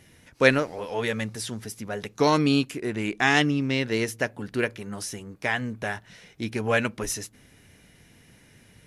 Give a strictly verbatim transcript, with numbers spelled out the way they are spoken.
Bueno, obviamente es un festival de cómic, de anime, de esta cultura que nos encanta y que bueno, pues es